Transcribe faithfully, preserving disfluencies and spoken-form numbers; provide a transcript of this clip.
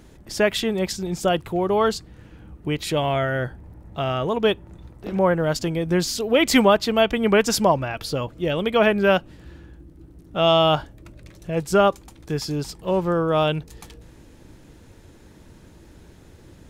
section inside corridors, which are uh, a little bit more interesting. There's way too much, in my opinion, but it's a small map. So, yeah, let me go ahead and... Uh, uh, heads up. This is Overrun.